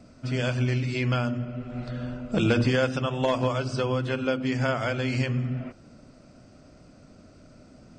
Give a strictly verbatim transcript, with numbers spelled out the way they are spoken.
أهل الإيمان التي أثنى الله عز وجل بها عليهم